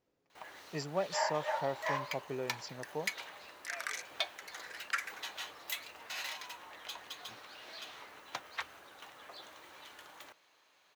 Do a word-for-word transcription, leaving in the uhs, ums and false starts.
Is white soft paraffin popular in Singapore?